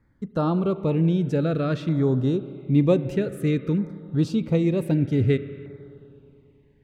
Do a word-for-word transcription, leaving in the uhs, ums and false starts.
Tamraparni ಜಲರಾಶಿಯೋಗೆ ನಿಬಧ್ಯ ಸೇತುಂ ವಿಶಿಖೈರಸಂಖ್ಯೆ.